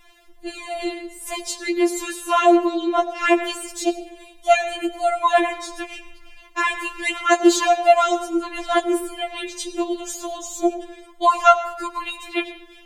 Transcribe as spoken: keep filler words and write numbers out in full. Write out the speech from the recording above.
Değerlerini seçmede söz sahibi olmak herkes için kendini koruma aracıdır. Erkeklerin hangi şartlar altında ve hangi sınırlar içinde olursa olsun oy hakkı kabul edilir.